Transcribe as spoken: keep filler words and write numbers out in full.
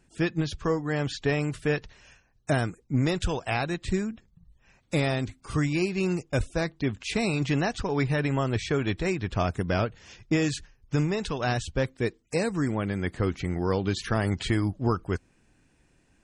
fitness programs, staying fit, um, mental attitude, and creating effective change. And that's what we had him on the show today to talk about, is the mental aspect that everyone in the coaching world is trying to work with.